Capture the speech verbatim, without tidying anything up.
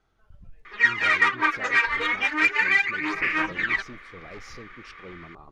In der Regenzeit bedarf das Meeschnellste drei sich verwässernden Strömen an.